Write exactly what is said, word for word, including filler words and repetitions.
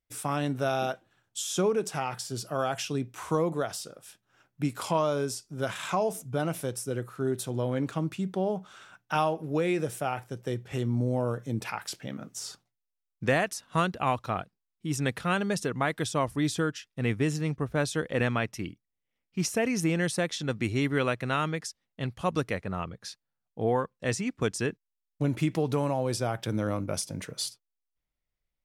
find that soda taxes are actually progressive because the health benefits that accrue to low-income people outweigh the fact that they pay more in tax payments. That's Hunt Olcott. He's an economist at Microsoft Research and a visiting professor at M I T. He studies the intersection of behavioral economics and public economics, or, as he puts it, when people don't always act in their own best interest.